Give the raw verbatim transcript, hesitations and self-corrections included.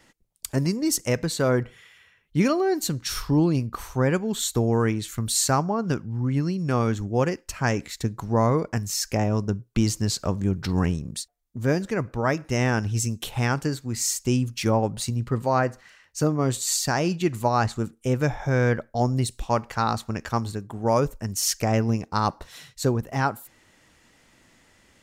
And in this episode, you're going to learn some truly incredible stories from someone that really knows what it takes to grow and scale the business of your dreams. Vern's going to break down his encounters with Steve Jobs, and he provides some of the most sage advice we've ever heard on this podcast when it comes to growth and scaling up. So without